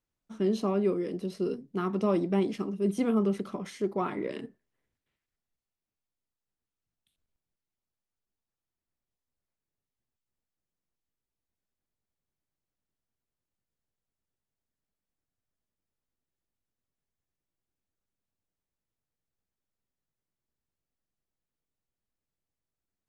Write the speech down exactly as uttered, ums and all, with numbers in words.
很少有人就是拿不到一半以上的分，基本上都是考试挂人。